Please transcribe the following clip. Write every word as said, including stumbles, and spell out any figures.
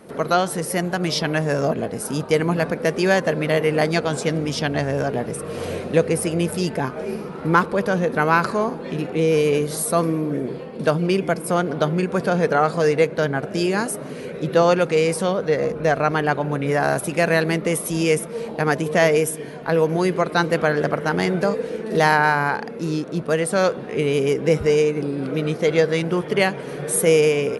Exportado sesenta millones de dólares y tenemos la expectativa de terminar el año con cien millones de dólares, lo que significa más puestos de trabajo, eh, son dos mil personas, dos mil puestos de trabajo directos en Artigas y todo lo que eso de, derrama en la comunidad. Así que realmente sí es, la Amatista es algo muy importante para el departamento la, y, y por eso eh, desde el Ministerio de Industria se